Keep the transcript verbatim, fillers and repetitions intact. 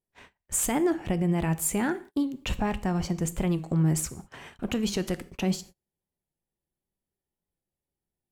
Sen, regeneracja i czwarta właśnie to jest trening umysłu. Oczywiście o tej części